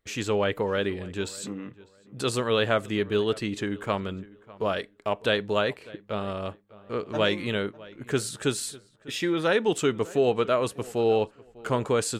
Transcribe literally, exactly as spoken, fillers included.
she's awake already and just mm-hmm. doesn't really have the ability to come and like update Blake. Uh, like you know, because because she was able to before, but that was before Conquest